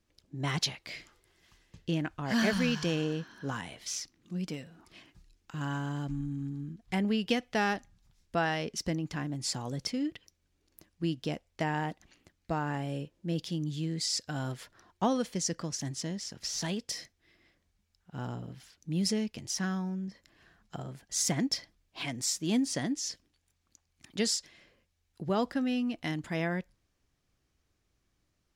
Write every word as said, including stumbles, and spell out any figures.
magic in our everyday lives. We do. Um, and we get that by spending time in solitude. We get that by making use of all the physical senses of sight, of music and sound, of scent, hence the incense. Just welcoming and prioritizing